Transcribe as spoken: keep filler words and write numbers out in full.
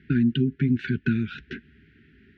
ein Dopingverdacht.